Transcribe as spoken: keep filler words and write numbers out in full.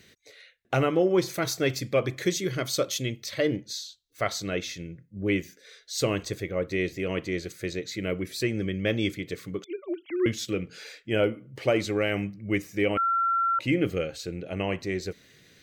And I'm always fascinated by, because you have such an intense fascination with scientific ideas, the ideas of physics. You know, we've seen them in many of your different books. Jerusalem, you know, plays around with the universe and, and ideas of